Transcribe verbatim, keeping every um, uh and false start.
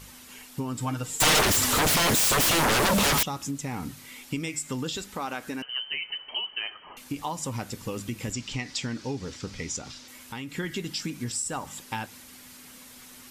who owns one of the finest coffee shops in town. He makes delicious product and he also had to close because he can't turn over for Pesach. I encourage you to treat yourself at